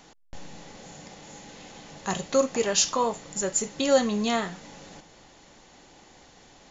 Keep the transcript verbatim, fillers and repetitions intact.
артур пирожков зацепила меня